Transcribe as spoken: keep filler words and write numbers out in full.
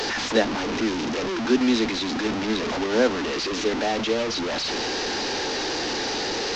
that might do. That good music is just good music, wherever it is. Is there bad jazz? Yes.